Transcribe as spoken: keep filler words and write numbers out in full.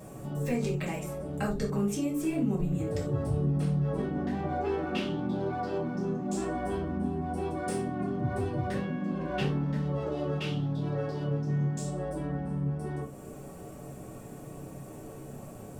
Feldenkrais, autoconciencia en movimiento.